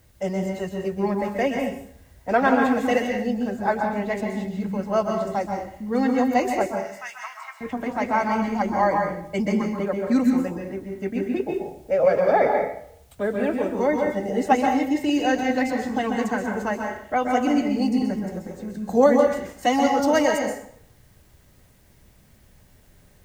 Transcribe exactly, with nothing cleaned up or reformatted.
And it's just, it ruins their face. And I'm not even trying to say that to me because obviously Janet Jackson is beautiful as well, but it's just like, ruin your face like that. It's like, don't your face like God made you how you are. And they, they are beautiful. They, they, they're beautiful people. They are, they are. They're beautiful, gorgeous. And it's like, if you see uh, Janet Jackson was playing Good Times, it was like, bro, it's like, you didn't even need to do nothing to her face. She was gorgeous. Same with LaToya.